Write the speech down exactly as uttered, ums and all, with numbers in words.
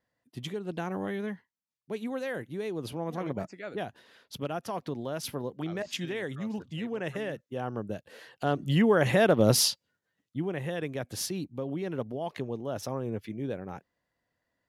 Did you go to the diner while you were there? Wait, you were there. You ate with us. What am I yeah, talking we about? Together. Yeah. So, but I talked with Les for. We I met you there. You the you went ahead. You. Yeah, I remember that. Um, you were ahead of us. You went ahead and got the seat, but we ended up walking with Les. I don't even know if you knew that or not.